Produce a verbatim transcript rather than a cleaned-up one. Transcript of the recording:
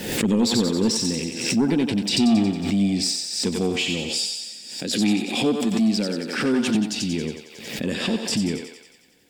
For those who are listening, we're going to continue these devotionals as we hope that these are an encouragement to you and a help to you